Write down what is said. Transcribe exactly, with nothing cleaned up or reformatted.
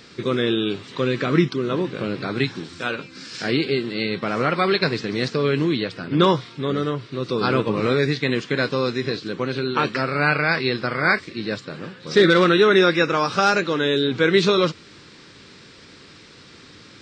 Con el, con el cabrito en la boca. Con el cabrito. Claro. Ahí, eh, para hablar bable, ¿qué hacéis? ¿Termináis todo en U y ya está? No, no, no, no, no todo. Ah, no, no como todo. Luego decís que en euskera todo dices, le pones el Ac. tarrarra y el tarrac y ya está, ¿no? Pues sí, pero bueno, yo he venido aquí a trabajar con el permiso de los...